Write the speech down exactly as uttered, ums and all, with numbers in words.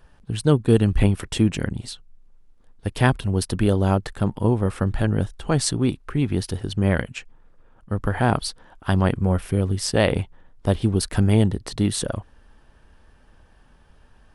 There's no good in paying for two journeys. The captain was to be allowed to come over from Penrith twice a week previous to his marriage, or perhaps I might more fairly say that he was commanded to do so.